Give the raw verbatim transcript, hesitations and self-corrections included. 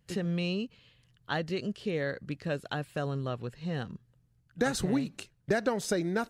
To me, I didn't care because I fell in love with him. That's okay? Weak. That don't say nothing.